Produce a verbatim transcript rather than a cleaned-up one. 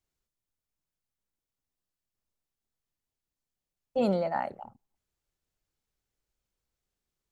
bin lirayla.